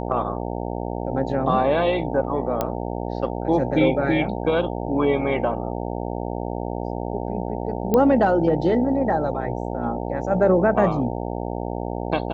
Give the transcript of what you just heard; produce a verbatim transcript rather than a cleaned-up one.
हाँ। समझ रहा हूँ। आया एक दरोगा, सबको अच्छा, पीट दरोगा आया, पीट कर कुएं में डाला। सबको पीट पीट के कुआं में डाल दिया, जेल में नहीं डाला भाई साहब, कैसा दरोगा था जी। हाँ।